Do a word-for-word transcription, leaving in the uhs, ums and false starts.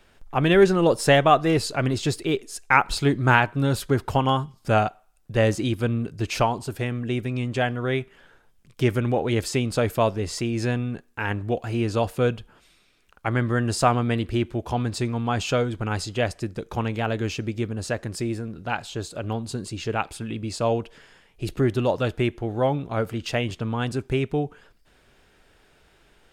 I mean, there isn't a lot to say about this. I mean, it's just, it's absolute madness with Conor that there's even the chance of him leaving in January, given what we have seen so far this season and what he has offered. I remember in the summer, many people commenting on my shows when I suggested that Conor Gallagher should be given a second season. That's just a nonsense. He should absolutely be sold. He's proved a lot of those people wrong. Hopefully changed the minds of people.